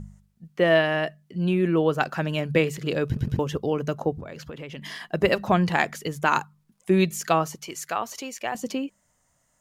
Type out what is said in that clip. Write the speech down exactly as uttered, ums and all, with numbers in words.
the new laws that are coming in basically open the door to all of the corporate exploitation. A bit of context is that food scarcity, scarcity, scarcity,